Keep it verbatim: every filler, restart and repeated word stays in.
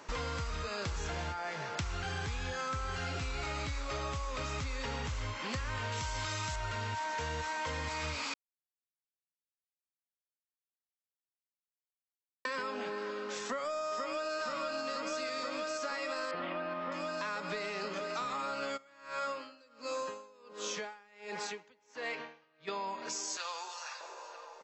To protect your soul.